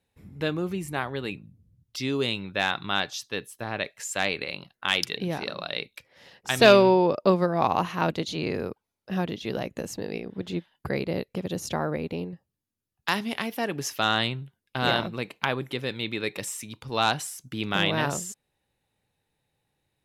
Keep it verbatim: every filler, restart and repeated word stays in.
the movie's not really doing that much that's that exciting. I didn't yeah. feel like. I so mean, overall, how did you how did you like this movie? Would you grade it? Give it a star rating? I mean, I thought it was fine. Um, yeah. Like I would give it maybe like a C plus, B minus.